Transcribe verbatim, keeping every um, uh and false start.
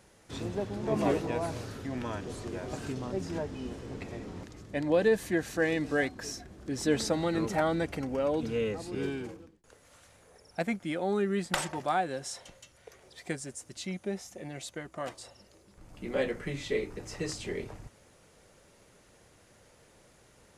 Yes, a few months, yes. A few months. Okay. And what if your frame breaks? Is there someone in town that can weld? Yes, yes. I think the only reason people buy this is because it's the cheapest and there's spare parts. You might appreciate its history.